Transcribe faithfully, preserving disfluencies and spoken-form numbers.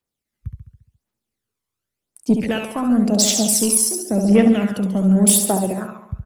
Die Plattform und das Chassis basieren auf dem Renault Spider.